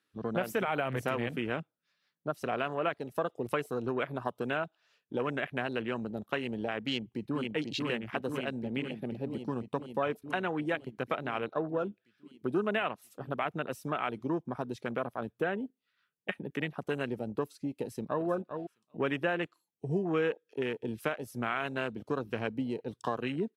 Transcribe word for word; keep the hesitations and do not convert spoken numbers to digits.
نفس العلامة فيها نفس العلامة، ولكن الفرق والفيصل اللي هو إحنا حطيناه لو إن إحنا هلا اليوم بدنا نقيم اللاعبين بدون أي شيء، يعني حدا سألنا مين إحنا بنحب يكونوا التوب فايف، أنا وياك اتفقنا على الأول بدون ما نعرف، إحنا بعتنا الأسماء على الجروب ما حدش كان بيعرف عن الثاني، إحنا الاثنين حطينا ليفاندوفسكي كاسم أول، ولذلك هو الفائز معانا بالكرة الذهبية القارية.